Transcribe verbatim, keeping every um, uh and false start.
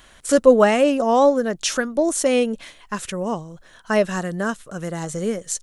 slip away all in a tremble, saying, "After all, I have had enough of it as it is.